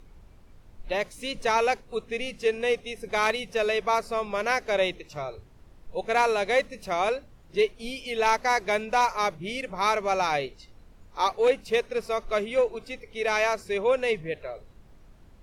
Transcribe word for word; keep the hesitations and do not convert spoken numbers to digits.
Taxi चालक उत्तरी चेन्नई दिस गाड़ी चलयबासँ मना करैत छल। ओकरा लगैत छल जे ई इलाका गंदा आ भीड़ भाड़ वाला अछि आ ओहि क्षेत्रसँ कहियो उचित किराया सेहो नहि भेटल।